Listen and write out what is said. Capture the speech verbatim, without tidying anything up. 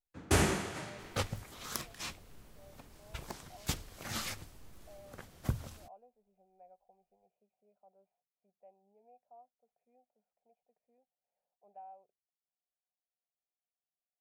Und auch